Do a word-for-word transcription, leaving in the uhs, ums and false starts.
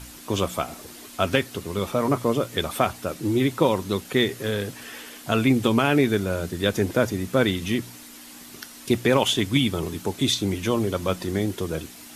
cosa fare. Ha detto che voleva fare una cosa e l'ha fatta. Mi ricordo che eh, all'indomani del, degli attentati di Parigi, che però seguivano di pochissimi giorni l'abbattimento del